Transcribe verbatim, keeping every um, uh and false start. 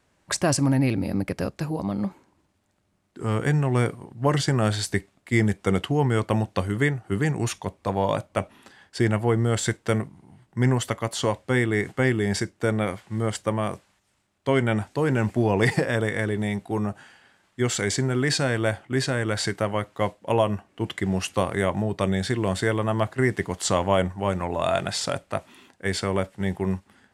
Onko tämä semmoinen ilmiö, mikä te olette huomannut? En ole varsinaisesti kiinnittänyt huomiota, mutta hyvin, hyvin uskottavaa, että siinä voi myös sitten minusta katsoa peiliin, peiliin sitten myös tämä toinen, toinen puoli, eli, eli niin kuin jos ei sinne lisäile, lisäile sitä vaikka alan tutkimusta ja muuta, niin silloin siellä nämä kriitikot saa vain, vain olla äänessä, että ei se ole niin kuin